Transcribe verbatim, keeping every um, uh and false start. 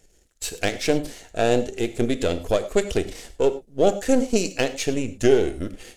to action, and it can be done quite quickly. But what can he actually do